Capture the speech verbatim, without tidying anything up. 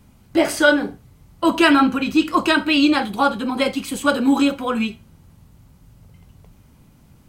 Personne, aucun homme politique, aucun pays n'a le droit de demander à qui que ce soit de mourir pour lui.